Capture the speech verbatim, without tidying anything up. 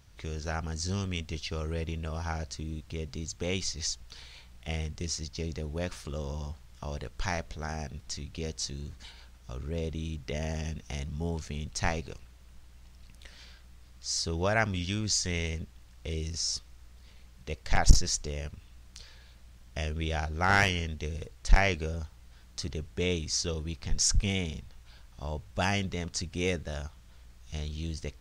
because I'm assuming that you already know how to get these basics, and this is just the workflow or the pipeline to get to already done and moving Tiger. So what I'm using is the C A D system, and we are aligning the Tiger to the base so we can scan or bind them together and use the